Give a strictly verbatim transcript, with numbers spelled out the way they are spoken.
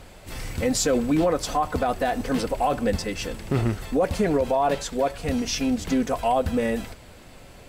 And so we want to talk about that in terms of augmentation. Mm-hmm. What can robotics, what can machines do to augment